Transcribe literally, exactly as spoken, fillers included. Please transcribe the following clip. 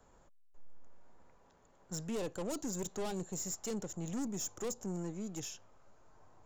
сбер а кого ты из виртуальных ассистентов не любишь просто ненавидишь